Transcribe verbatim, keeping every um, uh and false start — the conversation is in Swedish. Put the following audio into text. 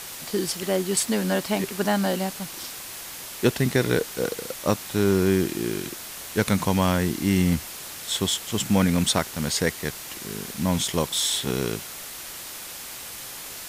betydelse för dig just nu när du tänker på den möjligheten? Jag tänker att uh, jag kan komma i så, så småningom sakta men säkert uh, någon slags uh,